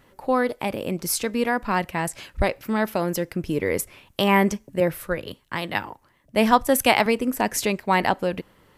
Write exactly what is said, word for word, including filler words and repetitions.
record, edit, and distribute our podcast right from our phones or computers. And they're free. I know. They helped us get Everything Sucks Drink Wine uploaded